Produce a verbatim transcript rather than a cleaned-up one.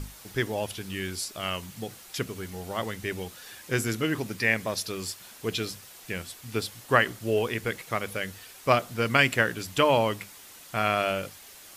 people often use, um, well, typically more right-wing people, is there's a movie called The Dam Busters, which is, you know, this great war epic kind of thing. But the main character's dog uh,